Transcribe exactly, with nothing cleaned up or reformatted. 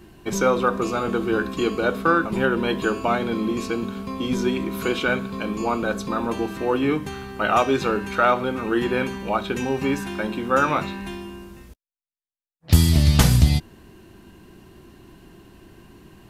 A sales representative here at Kia Bedford. I'm here to make your buying and leasing easy, efficient, and one that's memorable for you. My hobbies are traveling, reading, watching movies. Thank you very much.